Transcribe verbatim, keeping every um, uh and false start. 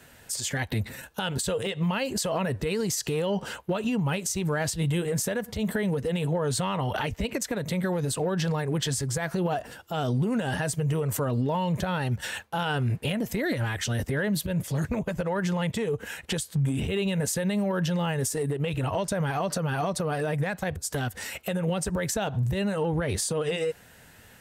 It's distracting. Um, so it might, so on a daily scale, what you might see Veracity do, instead of tinkering with any horizontal, I think it's going to tinker with this origin line, which is exactly what uh, Luna has been doing for a long time. Um, and Ethereum, actually. Ethereum's been flirting with an origin line too, just hitting an ascending origin line, making an all-time high, all-time high, all-time high, like that type of stuff. And then once it breaks up, then it will race. So it,